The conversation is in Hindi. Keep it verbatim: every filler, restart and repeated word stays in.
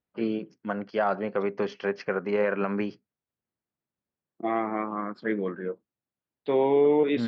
कि मन किया आदमी कभी तो स्ट्रेच कर दिया यार लंबी। हाँ, हाँ, हाँ, सही बोल रहे हो। तो हुँ।